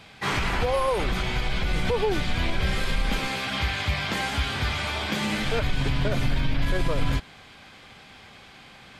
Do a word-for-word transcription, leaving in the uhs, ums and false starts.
Whoa! Hey, bud.